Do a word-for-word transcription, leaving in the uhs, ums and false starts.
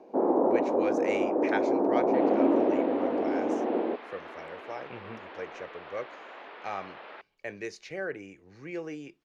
which was a passion project of the late Ron Glass from Firefly, mm-hmm. who played Shepherd Book. Um, and this charity really